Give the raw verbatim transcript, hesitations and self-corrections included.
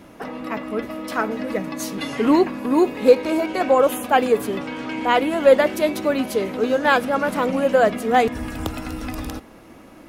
এখন ছাগলু যাচ্ছি। রূপ রূপ হেঁটে হেঁটে বরফ তাড়িয়েছে, তাড়িয়ে ওয়েদার চেঞ্জ করিয়েছে, ওই জন্য আজকে আমরা ছাঙ্গুড়েতে যাচ্ছি ভাই।